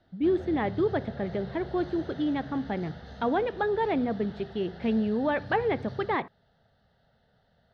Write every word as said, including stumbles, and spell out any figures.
biyu suna duba takardun harkokin kuɗi na kamfanin a wani ɓangaren na bincike kan yiwuwar ɓarnata kuɗaɗe.